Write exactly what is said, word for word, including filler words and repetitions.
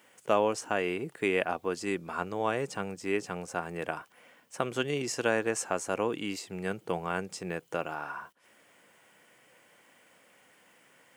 사월 사이 그의 아버지 마노아의 장지에 장사하니라. 삼손이 이스라엘의 사사로 이십 년 동안 지냈더라.